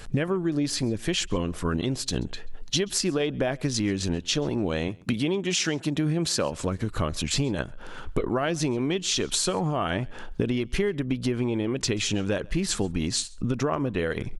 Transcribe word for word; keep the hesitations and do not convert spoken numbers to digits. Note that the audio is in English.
Never releasing the fishbone for an instant, Gypsy laid back his ears in a chilling way, beginning to shrink into himself like a concertina, but rising amidships so high that he appeared to be giving an imitation of that peaceful beast, the dromedary.